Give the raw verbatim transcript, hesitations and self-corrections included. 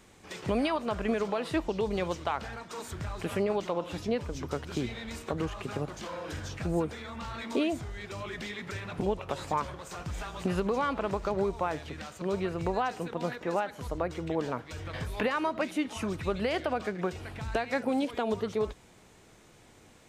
Но мне вот, например, у больших удобнее вот так. То есть у него-то вот сейчас нет как бы когтей, подушки эти вот. Вот. И вот пошла. Не забываем про боковой пальчик. Многие забывают, он потом впивается, собаке больно. Прямо по чуть-чуть. Вот для этого как бы, так как у них там вот эти вот